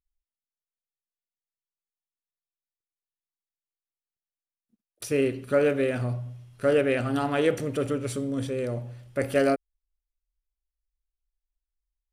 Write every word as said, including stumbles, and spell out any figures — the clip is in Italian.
Sì, quello è vero, quello è vero, no, ma io punto tutto sul museo, perché alla